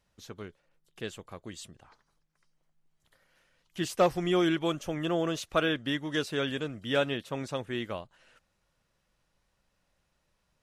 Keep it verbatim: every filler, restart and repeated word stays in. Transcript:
모습을 계속하고 있습니다. 기시다 후미오 일본 총리는 오는 십팔 일 미국에서 열리는 미한일 정상회의가